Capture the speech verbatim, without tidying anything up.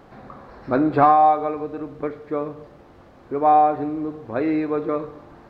वंशाकल्पतरुभ्यश्च कृपासिन्धुभ्यैव च